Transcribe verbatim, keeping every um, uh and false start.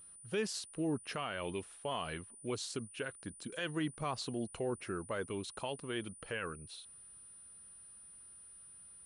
This poor child of five was subjected to every possible torture by those cultivated parents.